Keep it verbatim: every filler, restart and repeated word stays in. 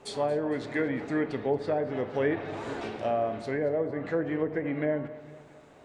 Slider was good. He threw it to both sides of the plate. Um, so yeah, that was encouraging. He looked like he managed